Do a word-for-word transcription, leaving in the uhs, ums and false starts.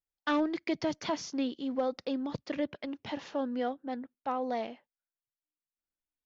Awn gyda Tesni i weld ei modryb yn perfformio mewn bale.